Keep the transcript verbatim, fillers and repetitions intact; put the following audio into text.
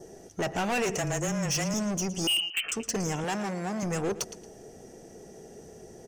La parole est à Madame Jeanine Dubié, pour soutenir l'amendement numéro trois.